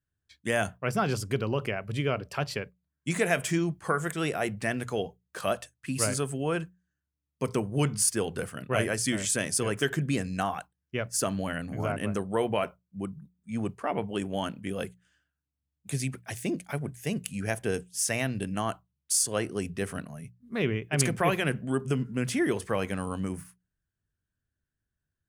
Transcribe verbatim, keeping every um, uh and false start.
Yeah. Right? It's not just good to look at, but you got to touch it. You could have two perfectly identical cut pieces right. of wood, but the wood's still different. Right. I, I see what right. you're saying. So yep. like there could be a knot yep. somewhere in exactly. one, and the robot would you would probably want be like because you I think I would think you have to sand a knot slightly differently. Maybe. I it's mean, probably if, gonna the material is probably gonna remove